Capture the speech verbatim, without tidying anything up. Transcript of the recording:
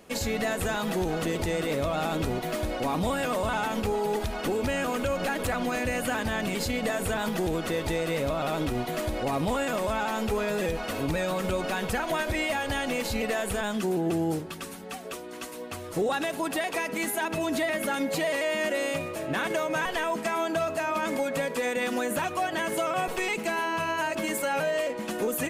Shida zangu, tetere wangu wa moyo wangu, umeondoka tamweleza nani shida zangu, tetere wangu wa moyo wangu, wewe umeondoka tamwambia nani shida zangu. Wamekuteka kisa punje za mchere, na ndo maana ukaondoka wangu tetere, mwenzako nazofika kisa we usi